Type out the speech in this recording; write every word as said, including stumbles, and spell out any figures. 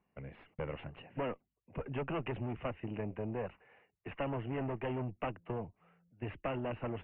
Pedro Sánchez. Bueno, yo creo que es muy fácil de entender. Estamos viendo que hay un pacto de espaldas a los